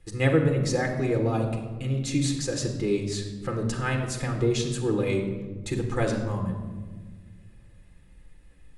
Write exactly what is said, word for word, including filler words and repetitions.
has never been exactly alike any two successive dates from the time its foundations were laid to the present moment.